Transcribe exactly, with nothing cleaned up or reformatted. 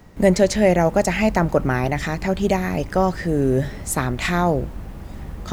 เงินชดเชยเราก็จะให้ตามกฎหมายนะคะเท่าที่ได้ก็คือสามเท่า